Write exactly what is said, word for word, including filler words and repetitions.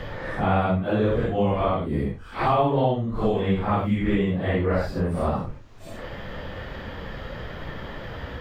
um, a little bit more about you. How long, Courtney, have you been a wrestling fan?